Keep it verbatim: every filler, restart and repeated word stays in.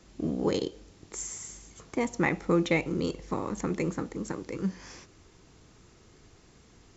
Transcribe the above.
wait that's my project mate for something something something